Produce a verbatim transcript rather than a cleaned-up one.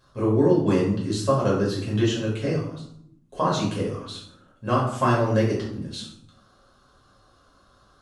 But a whirlwind is thought of as a condition of chaos, quasi-chaos, not final negativeness.